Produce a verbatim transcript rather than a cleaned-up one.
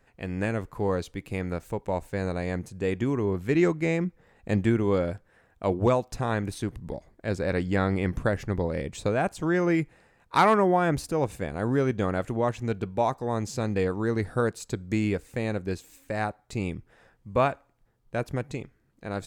and then, of course, became the football fan that I am today due to a video game and due to a, a well-timed Super Bowl as at a young, impressionable age. So that's really, I don't know why I'm still a fan. I really don't. After watching the debacle on Sunday, it really hurts to be a fan of this fat team. But that's my team. And I've